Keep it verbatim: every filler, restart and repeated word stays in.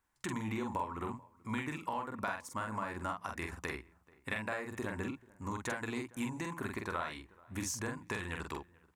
Medium ബൗളറും middle order ബാറ്റ്സ്മാനുമായിരുന്ന അദ്ദേഹത്തെ രണ്ടായിരത്തി രണ്ടിൽ നൂറ്റാണ്ടിലെ ഇന്ത്യൻ ക്രിക്കറ്ററായി വിസ്ഡൻ തിരഞ്ഞെടുത്തു.